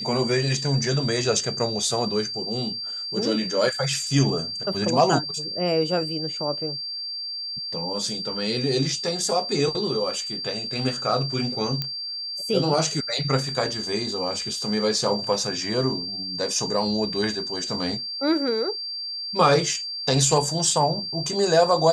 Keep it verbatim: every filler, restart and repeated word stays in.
E quando eu vejo, eles têm um dia do mês, acho que a promoção é dois por um. O Hum, Jolly Joy faz fila. É Só coisa fica de maluco, assim. lotado. É, eu já vi no shopping. Então, assim, também ele- eles têm o seu apelo. Eu acho que tem, tem mercado por enquanto. Eu não Sim. acho que vem para ficar de vez. Eu acho que isso também vai ser algo passageiro. Deve sobrar um ou dois depois também. Uhum. Mas tem sua função. O que me leva agora